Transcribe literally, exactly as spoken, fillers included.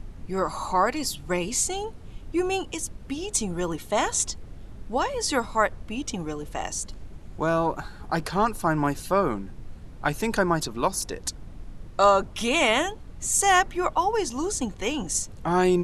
Your heart is racing? You mean it's beating really fast? Why is your heart beating really fast? Well, I can't find my phone. I think I might have lost it. Again? Seb, you're always losing things. I